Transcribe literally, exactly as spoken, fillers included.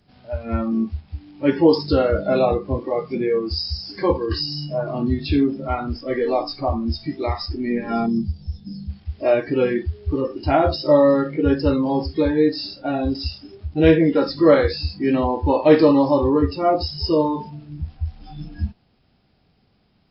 Um, I post uh, a lot of punk rock videos, covers uh, on YouTube, and I get lots of comments. People asking me, um, uh, could I put up the tabs, or could I tell them how it's played? And and I think that's great, you know. But I don't know how to write tabs, so